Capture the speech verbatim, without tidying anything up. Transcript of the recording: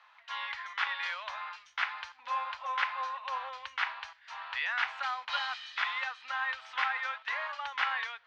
Я солдат, и я знаю свое дело, мое